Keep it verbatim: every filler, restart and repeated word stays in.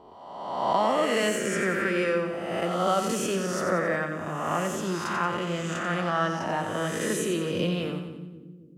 All of this is here for you, and love to see this program. I want to see you tapping in, turning on that electricity within you.